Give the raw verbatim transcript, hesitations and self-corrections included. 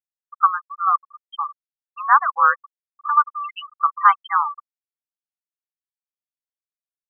from a new location. In other words, still obtaining from Taichung.